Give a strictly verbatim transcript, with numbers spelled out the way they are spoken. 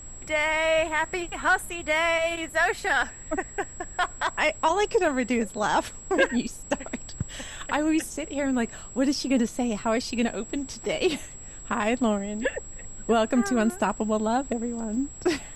day, happy hussy day, Zosha. I all I could ever do is laugh when you start. I always sit here and like, what is she gonna say? How is she gonna open today? Hi, Lauren. Welcome to Unstoppable Love, everyone.